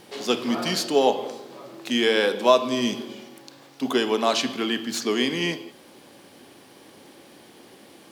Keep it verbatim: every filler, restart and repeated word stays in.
Za kmetijstvo, ki je dva dni tukaj v naši prelepi Sloveniji,